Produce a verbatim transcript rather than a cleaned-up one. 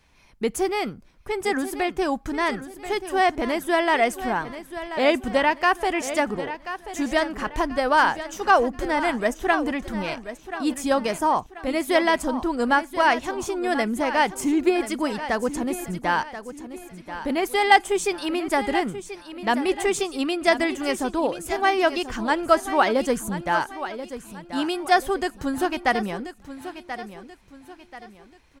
매체는 퀸즈 루스벨트에 오픈한 최초의 베네수엘라 레스토랑 엘 부데라 카페를 시작으로 주변 가판대와 추가 오픈하는 레스토랑들을 통해 이 지역에서 베네수엘라 전통 음악과 향신료 냄새가 즐비해지고 있다고 전했습니다. 베네수엘라 출신 이민자들은 남미 출신 이민자들 중에서도 생활력이 강한 것으로 알려져 있습니다. 이민자 소득 분석에 따르면